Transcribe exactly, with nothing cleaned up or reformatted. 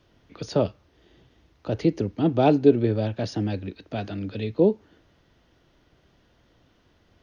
छ। कथित रूपमा बाल दुर्व्यवहारका सामग्री उत्पादन गरेको